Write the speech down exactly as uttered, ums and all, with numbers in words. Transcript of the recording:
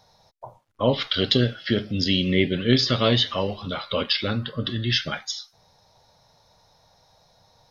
Auftritte führten sie neben Österreich auch nach Deutschland und in die Schweiz.